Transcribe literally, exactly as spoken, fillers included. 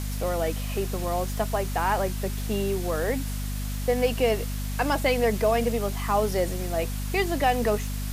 or like hate the world, stuff like that, like the key words, then they could, I'm not saying they're going to people's houses and be like, here's a gun, go sh-